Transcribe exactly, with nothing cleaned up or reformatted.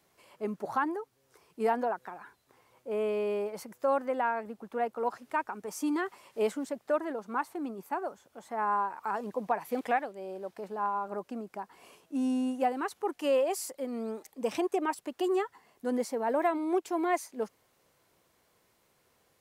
empujando y dando la cara. Eh, el sector de la agricultura ecológica campesina es un sector de los más feminizados, o sea, en comparación, claro, de lo que es la agroquímica. Y, y además porque es eh, de gente más pequeña, donde se valoran mucho más los